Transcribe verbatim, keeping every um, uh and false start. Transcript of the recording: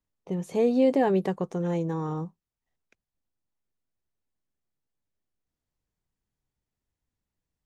でも声優では見たことないな。